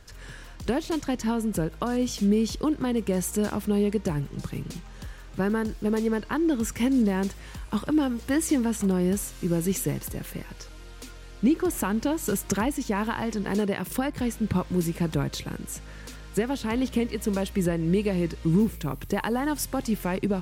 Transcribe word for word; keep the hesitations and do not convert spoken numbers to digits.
Deutschland dreitausend soll euch, mich und meine Gäste auf neue Gedanken bringen. Weil man, wenn man jemand anderes kennenlernt, auch immer ein bisschen was Neues über sich selbst erfährt. Nico Santos ist dreißig Jahre alt und einer der erfolgreichsten Popmusiker Deutschlands. Sehr wahrscheinlich kennt ihr zum Beispiel seinen Mega-Hit Rooftop, der allein auf Spotify über